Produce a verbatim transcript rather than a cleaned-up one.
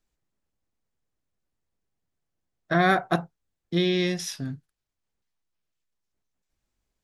Ah, a- isso.